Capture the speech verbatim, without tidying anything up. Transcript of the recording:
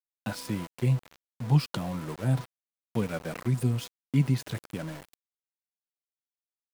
Así que busca un lugar fuera de ruidos y distracciones.